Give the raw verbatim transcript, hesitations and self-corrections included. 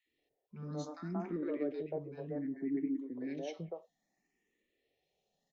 Nonostante la varietà di modelli di cui esiste il match,